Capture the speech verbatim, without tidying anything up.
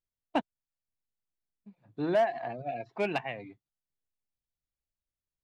لا لا، في كل حاجة.